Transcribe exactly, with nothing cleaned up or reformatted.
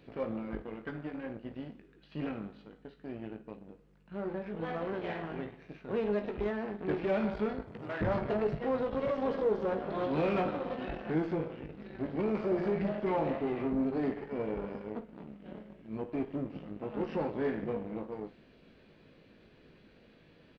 Tuan, quand il y en a un qui dit silence, qu'est-ce qu'ils répondent? Ah, là, je parle bien. Oui, c'est ça. Oui, il va être bien. Che fianza? Ragazzi, mi sposo tutto mostruoso. Voilà, c'est ça. Voilà, ces dictons que je voudrais euh, noter tous. Autre chose, bon, alors,